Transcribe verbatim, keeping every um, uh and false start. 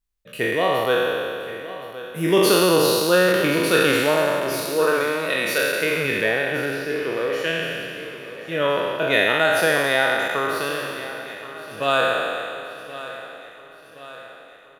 K Love, but he looks a little slick. He looks like he's running the score, and he's taking advantage of the situation. You know, again, I'm not saying I'm the average person, but